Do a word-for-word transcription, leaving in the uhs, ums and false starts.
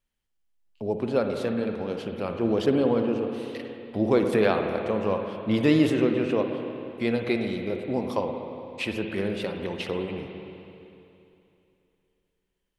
我不知道你身边的朋友是不是这样，就我身边的朋友就是不会这样的，就是说你的意思说就是说别人给你一个问候，其实别人想有求于你。